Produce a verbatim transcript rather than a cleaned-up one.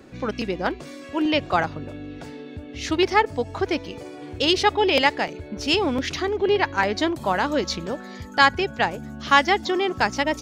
প্রতিবেদন উল্লেখ করা হলো। সুবিধার পক্ষ থেকে এই সকল এলাকায় যে অনুষ্ঠানগুলির আয়োজন করা হয়েছিল তাতে প্রায় হাজার জনের কাছাকাছি